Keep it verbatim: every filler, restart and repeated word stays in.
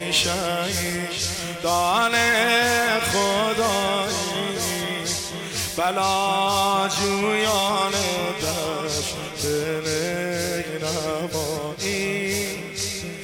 شهیدان خدایی بلا جویان دشت نینوایی